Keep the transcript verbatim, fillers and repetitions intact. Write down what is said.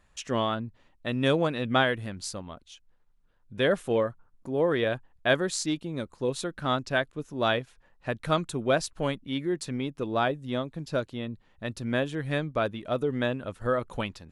Strawn, and no one admired him so much. Therefore, Gloria, ever seeking a closer contact with life, had come to West Point eager to meet the lithe young Kentuckian and to measure him by the other men of her acquaintance.